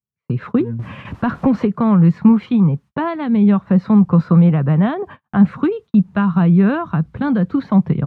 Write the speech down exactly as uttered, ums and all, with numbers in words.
ces fruits. Par conséquent, le smoothie n'est pas la meilleure façon de consommer la banane, un fruit qui par ailleurs a plein d'atouts santé.